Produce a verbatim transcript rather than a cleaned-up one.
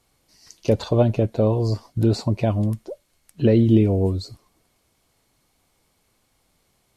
quatre-vingt-quatorze, deux cent quarante L'Haÿ-les-Roses